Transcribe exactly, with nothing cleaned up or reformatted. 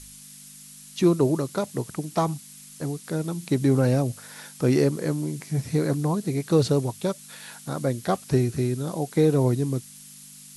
chưa đủ đẳng cấp được trung tâm. Em có nắm kịp điều này không? Tại vì em em theo em nói thì cái cơ sở vật chất à, bằng cấp thì thì nó ok rồi, nhưng mà